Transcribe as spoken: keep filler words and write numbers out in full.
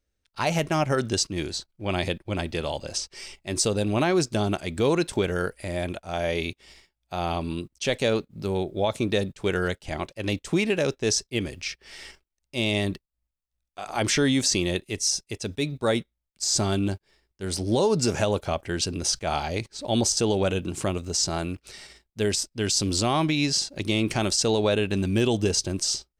I had not heard this news when I had when I did all this. And so then when I was done, I go to Twitter and I um, check out the Walking Dead Twitter account, and they tweeted out this image. And I'm sure you've seen it. It's it's a big bright sun. There's loads of helicopters in the sky, it's almost silhouetted in front of the sun. There's there's some zombies, again, kind of silhouetted in the middle distance